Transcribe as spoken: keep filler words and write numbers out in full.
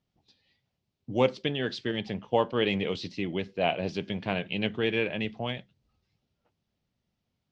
What's been your experience incorporating the O C T with that? Has it been kind of integrated at any point?